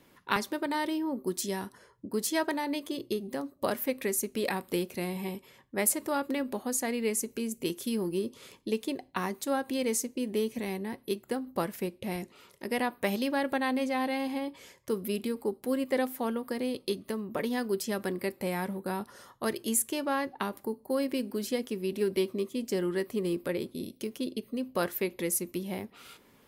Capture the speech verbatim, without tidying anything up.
आज मैं बना रही हूँ गुजिया। गुजिया बनाने की एकदम परफेक्ट रेसिपी आप देख रहे हैं। वैसे तो आपने बहुत सारी रेसिपीज़ देखी होगी, लेकिन आज जो आप ये रेसिपी देख रहे हैं ना, एकदम परफेक्ट है। अगर आप पहली बार बनाने जा रहे हैं तो वीडियो को पूरी तरह फॉलो करें, एकदम बढ़िया गुजिया बनकर तैयार होगा। और इसके बाद आपको कोई भी गुजिया की वीडियो देखने की ज़रूरत ही नहीं पड़ेगी, क्योंकि इतनी परफेक्ट रेसिपी है।